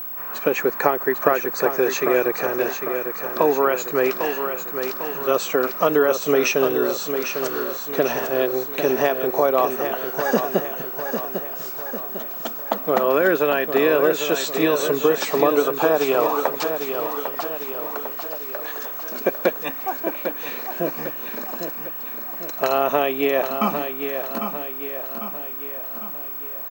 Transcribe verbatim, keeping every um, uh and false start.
Especially with concrete projects like this, you gotta kind of overestimate. Overestimate. Disaster underestimation is can can happen quite often. Well, there's an idea. Let's just steal some bricks from under the patio. Uh huh. Yeah. Uh huh. Yeah. Uh huh. Yeah. Uh huh. Yeah.